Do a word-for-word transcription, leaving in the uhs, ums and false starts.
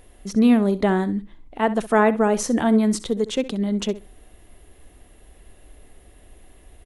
It's nearly done. Add the fried rice and onions to the chicken and chicken.